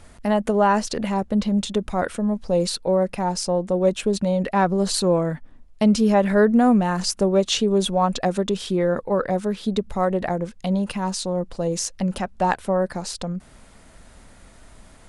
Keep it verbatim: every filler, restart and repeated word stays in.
And at the last it happened him to depart from a place or a castle, the which was named Abilasor. And he had heard no mass, the which he was wont ever to hear, or ever he departed out of any castle or place, and kept that for a custom.